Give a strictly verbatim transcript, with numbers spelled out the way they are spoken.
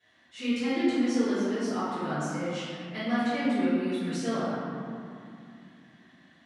She attended to Miss Elizabeth's octagon stitch, and left him to amuse Priscilla.